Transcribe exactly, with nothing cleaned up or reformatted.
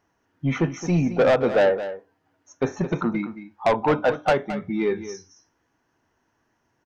You should see the other guy, specifically how good at fighting he is.